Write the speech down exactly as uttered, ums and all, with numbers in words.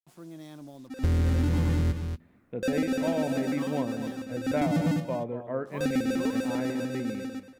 offering an animal on the that they all may be one, as thou, Father, art in me, and I in thee,